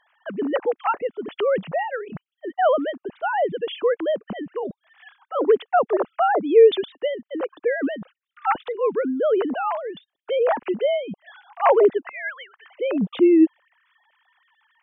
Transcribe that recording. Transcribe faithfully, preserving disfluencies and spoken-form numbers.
Elliptical pockets with storage battery. An element the size of a short-lived pencil, of which upward of five years were spent in experiments, costing over a million dollars, day after day, always apparently with the same tooth.